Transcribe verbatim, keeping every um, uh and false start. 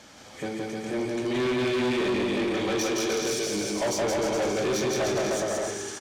in, in, in community and relationships, and also with our patients.